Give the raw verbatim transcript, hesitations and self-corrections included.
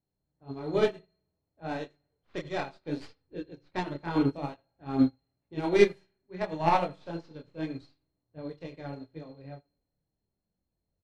Um, I would uh, suggest, because it, it's kind of a common thought, um, you know, we've we have a lot of sensitive things that we take out in the field. We have